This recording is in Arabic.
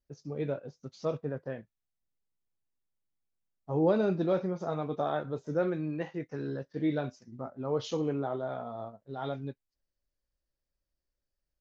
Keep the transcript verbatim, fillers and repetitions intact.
اسمه ايه ده، استفسار كده تاني. هو انا دلوقتي مثلا انا بتاع، بس ده من ناحيه الفريلانسنج بقى، اللي هو الشغل اللي على اللي على النت.